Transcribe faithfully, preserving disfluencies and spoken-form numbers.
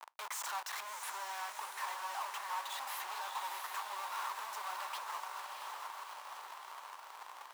extra Triebwerk und keine automatische Fehlerkorrektur und so weiter.